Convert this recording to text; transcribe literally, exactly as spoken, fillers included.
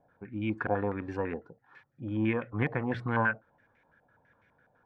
и королевы Елизаветы. И мне, конечно,